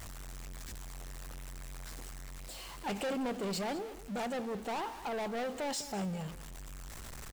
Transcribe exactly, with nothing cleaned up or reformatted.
Aquell mateix any va debutar a la Volta a Espanya.